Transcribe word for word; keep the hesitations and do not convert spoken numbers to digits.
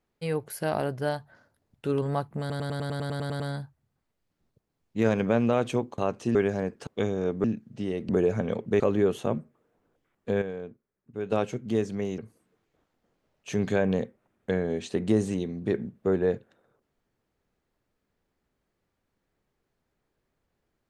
yoksa arada durulmak mı? Yani ben daha çok tatil böyle hani ta- e, böyle diye böyle hani be- kalıyorsam e, böyle daha çok gezmeyi. Çünkü hani e, işte gezeyim bir, böyle